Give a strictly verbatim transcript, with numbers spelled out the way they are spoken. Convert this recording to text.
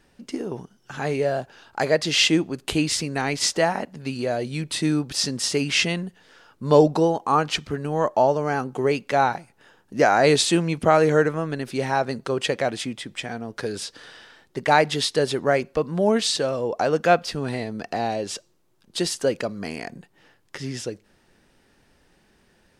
I do. I uh, I got to shoot with Casey Neistat, the uh, YouTube sensation, mogul, entrepreneur, all-around great guy. Yeah, I assume you've probably heard of him, and if you haven't, go check out his YouTube channel because the guy just does it right. But more so, I look up to him as just like a man because he's like,